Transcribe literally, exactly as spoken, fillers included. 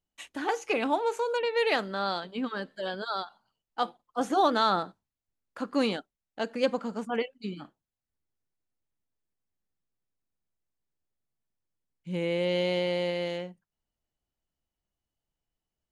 確かに、ほんまそんなレベルやんな。日本やったらな。あ、あ、そうな。書くんや。あ、やっぱ書かされるんや。へえ。